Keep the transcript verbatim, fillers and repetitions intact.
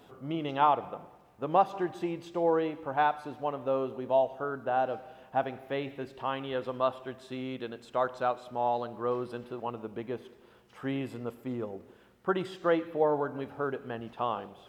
meaning out of them. The mustard seed story perhaps is one of those. We've all heard that, of having faith as tiny as a mustard seed, and it starts out small and grows into one of the biggest trees in the field. Pretty straightforward, and we've heard it many times.